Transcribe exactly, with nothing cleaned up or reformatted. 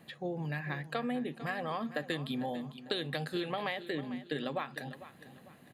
ทุ่มนะคะ ก็ไม่ดึกมากเนาะ แต่ตื่นกี่โมง ตื่นกลางคืนบ้างไหม ตื่น ตื่นระหว่างกลาง